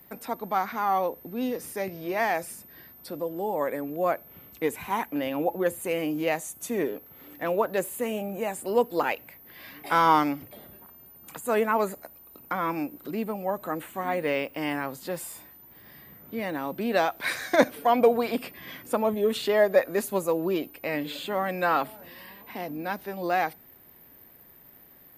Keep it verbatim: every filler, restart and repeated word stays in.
Talk about how we said yes to the Lord and what is happening and what we're saying yes to, and what does saying yes look like. Um, so, you know, I was um, leaving work on Friday, and I was just, you know, beat up from the week. Some of you shared that this was a week, and sure enough, had nothing left.